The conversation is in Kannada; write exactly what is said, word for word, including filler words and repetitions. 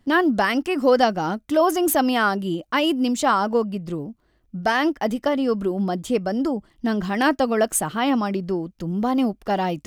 ನಾನ್ ಬ್ಯಾಂಕಿಗ್ ಹೋದಾಗ ಕ್ಲೋಸಿಂಗ್ ಸಮಯ ಆಗಿ ಐದು ನಿಮಿಷ ಆಗೋಗಿದ್ರೂ ಬ್ಯಾಂಕ್ ಅಧಿಕಾರಿಯೊಬ್ರು ಮಧ್ಯೆ ಬಂದು ನಂಗ್ ಹಣ ತಗೊಳಕ್ ಸಹಾಯ ಮಾಡಿದ್ದು ತುಂಬಾನೇ ಉಪ್ಕಾರ ಆಯ್ತು.